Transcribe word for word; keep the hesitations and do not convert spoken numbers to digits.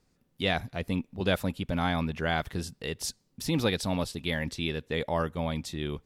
yeah, I think we'll definitely keep an eye on the draft because it's seems like it's almost a guarantee that they are going to